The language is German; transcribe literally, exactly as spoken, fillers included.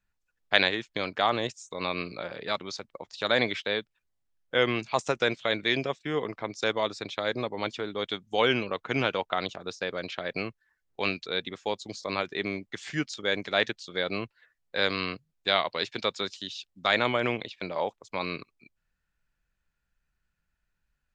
keiner hilft mir und gar nichts, sondern äh, ja, du bist halt auf dich alleine gestellt. Ähm, hast halt deinen freien Willen dafür und kannst selber alles entscheiden, aber manche Leute wollen oder können halt auch gar nicht alles selber entscheiden und äh, die bevorzugen es dann halt eben geführt zu werden, geleitet zu werden. Ähm, ja, aber ich bin tatsächlich deiner Meinung. Ich finde auch, dass man